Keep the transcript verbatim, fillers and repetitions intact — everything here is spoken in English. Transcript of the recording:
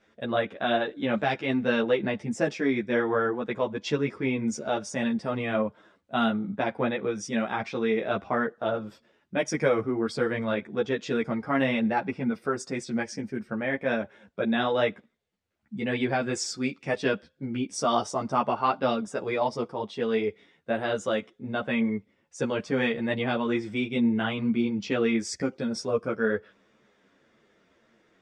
And like, uh, you know, back in the late nineteenth century, there were what they called the Chili Queens of San Antonio, um, back when it was, you know, actually a part of Mexico, who were serving like legit chili con carne. And that became the first taste of Mexican food for America. But now, like, you know, you have this sweet ketchup meat sauce on top of hot dogs that we also call chili that has like nothing similar to it. And then you have all these vegan nine bean chilies cooked in a slow cooker.